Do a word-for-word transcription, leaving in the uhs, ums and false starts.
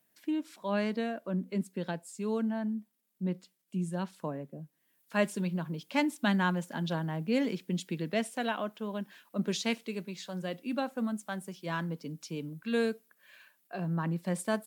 viel Freude und Inspirationen mit dieser Folge. Falls du mich noch nicht kennst, mein Name ist Anjana Gill, ich bin Spiegel-Bestseller-Autorin und beschäftige mich schon seit über fünfundzwanzig Jahren mit den Themen Glück, Manifestation,